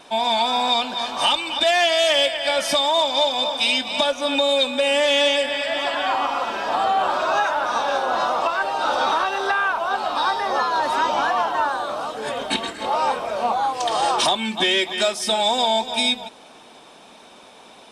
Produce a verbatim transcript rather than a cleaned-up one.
हम बेकसों की बज़्म में हम बेकसों की